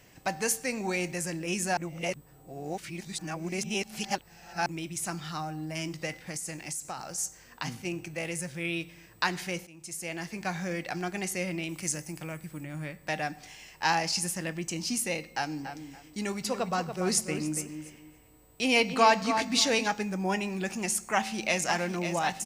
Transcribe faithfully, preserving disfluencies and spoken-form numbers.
But this thing where there's a laser, or uh, maybe somehow land that person a spouse, I think that is a very unfair thing to say. And I think I heard, I'm not going to say her name because I think a lot of people know her, but um, uh, she's a celebrity, and she said, um, um, you know, we talk, you know, we about, talk those about those things. things. In yet, God, God, you could be showing up in the morning looking as scruffy as I don't know what.